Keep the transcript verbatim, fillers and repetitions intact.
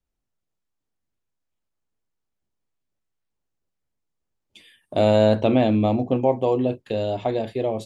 آه، تمام. ممكن برضه اقول لك آه، حاجه اخيره